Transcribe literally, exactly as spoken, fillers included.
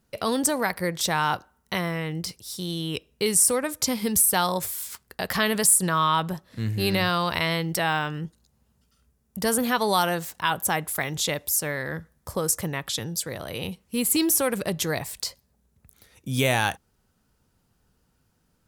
owns a record shop, and he is sort of to himself a kind of a snob, mm-hmm. you know, and um, doesn't have a lot of outside friendships or close connections, really. He seems sort of adrift. Yeah.